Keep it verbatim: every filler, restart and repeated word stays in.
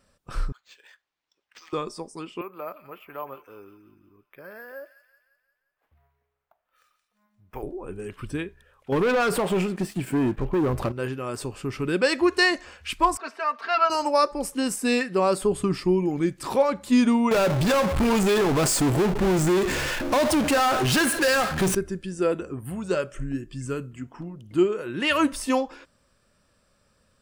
Ok. Dans la source chaude là, moi je suis là en mode. Euh. Ok. Bon, eh ben écoutez, on est dans la source chaude, qu'est-ce qu'il fait? Pourquoi il est en train de nager dans la source chaude? Eh ben écoutez, je pense que c'est un très bon endroit pour se laisser dans la source chaude. On est tranquillou là, bien posé, on va se reposer. En tout cas, j'espère que cet épisode vous a plu, épisode du coup de l'éruption.